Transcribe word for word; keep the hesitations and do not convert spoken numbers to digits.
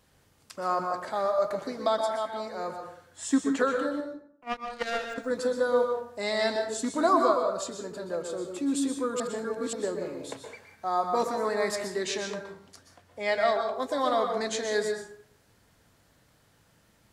Um, a, co- a complete box copy of Super Turrican on the uh, Super Nintendo and Supernova on the Super Nintendo. So two Super Nintendo games, uh, both in really nice condition. And oh, one thing I want to mention is